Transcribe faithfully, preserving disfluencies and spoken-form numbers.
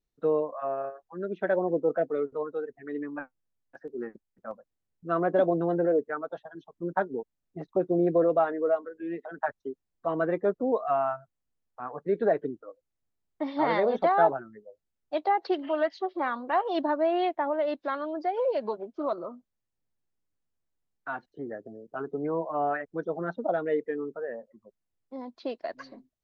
তো আহ অন্য কিছু একটা কোনো দরকার পড়ে তখন তো ওদের ফ্যামিলি মেম্বার কাছে তুলে দিতে হবে। কিন্তু আমরা যারা বন্ধু বান্ধব রয়েছে আমরা তো সেখানে সবসময় থাকবো, বিশেষ করে তুমি বলো বা আমি বলো, আমরা দুজনে সেখানে থাকছি। তো আমাদেরকে একটু আহ আহ, অতিরিক্ত দায়িত্ব নিতে হবে, তাহলে হ্যাঁ, দেখবে এটা সবটা ভালো হয়ে যাবে। এটা ঠিক বলেছো। হ্যাঁ, আমরা এইভাবেই তাহলে এই প্ল্যান অনুযায়ী এগোবো, কি বলো? আচ্ছা ঠিক আছে, তাহলে তুমিও আহ একবার যখন আসো তাহলে আমরা এই প্ল্যান অনুসারে এগোবো। হ্যাঁ, ঠিক আছে।